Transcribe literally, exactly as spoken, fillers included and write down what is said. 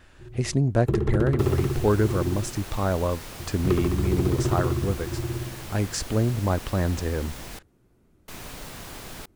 Hastening back to Perry, where he pored over a musty pile of, to me, meaningless hieroglyphics, I explained my plan to him.